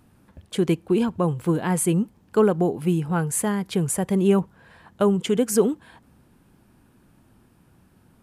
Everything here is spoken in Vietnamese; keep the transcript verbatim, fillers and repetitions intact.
Chủ tịch Quỹ học bổng Vừa A Dính, câu lạc bộ Vì Hoàng Sa Trường Sa thân yêu, ông Chu Đức Dũng